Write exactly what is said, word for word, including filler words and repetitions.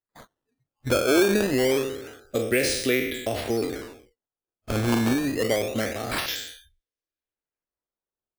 The owner wore a breastplate of gold, and he knew about my past.